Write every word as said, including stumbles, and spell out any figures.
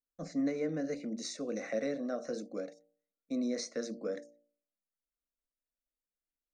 Tenna-yam ad ak-m-d-ssuɣ leḥrir neɣ tazewwart. Ini-as tazewwart.